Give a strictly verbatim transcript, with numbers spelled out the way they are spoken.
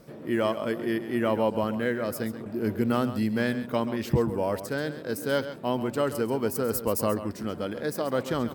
իրավաբաններ, ասենք, գնան դիմեն կամ ինչ-որ վարձեն, այստեղ անվճար ձևով էսը սպասարկություն է տալի։ Այս առաջի